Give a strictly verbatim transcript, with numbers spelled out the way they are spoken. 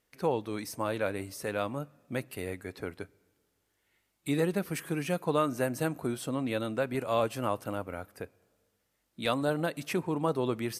olduğu İsmail aleyhisselamı Mekke'ye götürdü. İleride fışkıracak olan Zemzem kuyusunun yanında bir ağacın altına bıraktı. Yanlarına içi hurma dolu bir